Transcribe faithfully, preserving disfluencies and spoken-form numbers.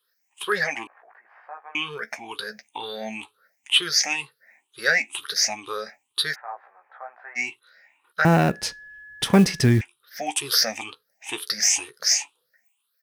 three hundred forty-seven, recorded on Tuesday, the eighth of December, two thousand twenty, at twenty-two forty-seven fifty-six.